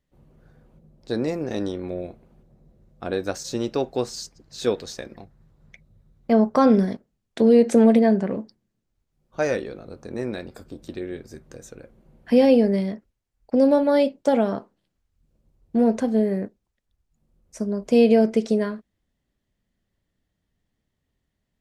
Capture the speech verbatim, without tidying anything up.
じゃあ年内にもう、あれ雑誌に投稿し、しようとしてんの？え、わかんない。どういうつもりなんだろう。早いよな。だって年内に書き切れるよ、絶対それ。早いよね。このまま行ったら、もう多分、その定量的な